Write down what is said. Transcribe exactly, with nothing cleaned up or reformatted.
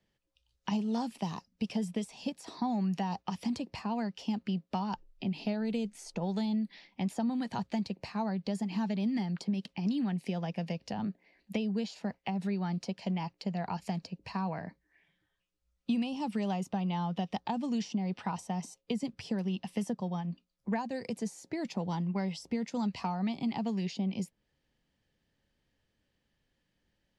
I love that because this hits home that authentic power can't be bought, inherited, stolen, and someone with authentic power doesn't have it in them to make anyone feel like a victim. They wish for everyone to connect to their authentic power. You may have realized by now that the evolutionary process isn't purely a physical one. Rather, it's a spiritual one where spiritual empowerment and evolution is